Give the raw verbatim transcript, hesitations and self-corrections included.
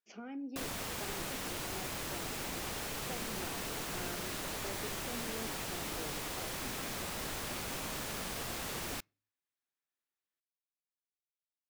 time you